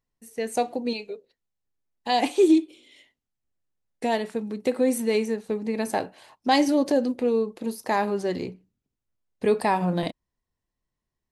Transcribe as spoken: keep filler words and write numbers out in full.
Ser só comigo. Aí, cara, foi muita coincidência, foi muito engraçado. Mas voltando pro, pros carros ali. Pro carro, né?